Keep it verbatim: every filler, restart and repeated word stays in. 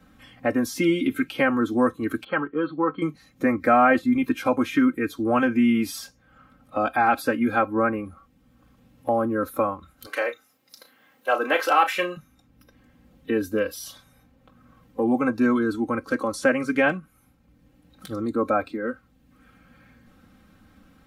and then see if your camera is working. If your camera is working, then guys, you need to troubleshoot. It's one of these uh, apps that you have running on your phone, okay? Now the next option is this. What we're gonna do is we're gonna click on settings again. Now, let me go back here.